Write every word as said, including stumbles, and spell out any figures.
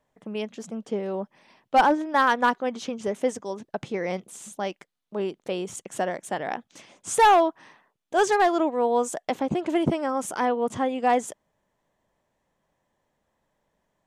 It can be interesting too. But other than that, I'm not going to change their physical appearance, like weight, face, et cetera, et cetera. So those are my little rules. If I think of anything else, I will tell you guys